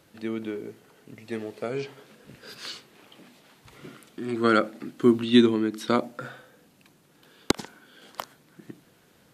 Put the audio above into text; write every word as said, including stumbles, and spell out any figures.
Vidéo de, du démontage. Donc voilà, pas oublier de remettre ça.